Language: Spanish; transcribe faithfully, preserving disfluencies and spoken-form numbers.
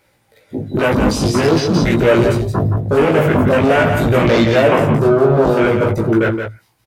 Las necesidades individuales pueden afectar la idoneidad de un modelo en particular.